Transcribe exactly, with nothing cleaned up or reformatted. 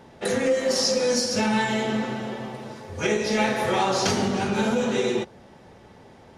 Christmas time with Jack Frost and the Hoodie.